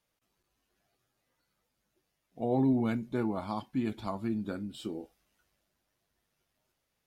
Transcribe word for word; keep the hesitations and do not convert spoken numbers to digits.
All who went there were happy at having done so.